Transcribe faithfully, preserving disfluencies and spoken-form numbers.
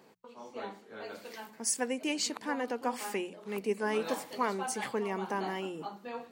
Os fyddi di eisiau paned o goffi, wnei di ddweud wrth plant i chwilio amdana i.